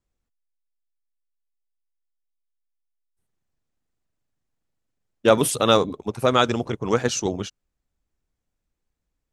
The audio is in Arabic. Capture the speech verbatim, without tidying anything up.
يعني بص، انا متفاهم عادي انه ممكن يكون وحش ومش